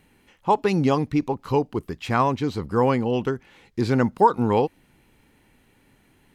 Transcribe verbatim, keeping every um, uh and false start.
Helping young people cope with the challenges of growing older is an important role